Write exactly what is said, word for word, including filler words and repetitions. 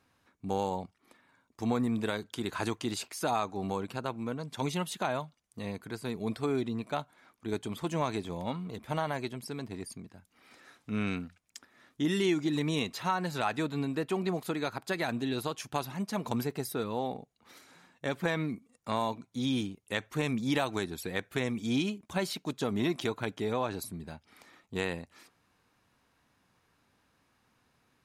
뭐 부모님들끼리 가족끼리 식사하고 뭐 이렇게 하다 보면은 정신없이 가요. 예, 그래서 온 토요일이니까 우리가 좀 소중하게 좀 예, 편안하게 좀 쓰면 되겠습니다. 음. 일이육일 님이 차 안에서 라디오 듣는데 쫑디 목소리가 갑자기 안 들려서 주파수 한참 검색했어요. 에프엠 어, 이, 에프엠이라고 해줬어요. 에프엠이 팔십구 점 일 기억할게요 하셨습니다. 예.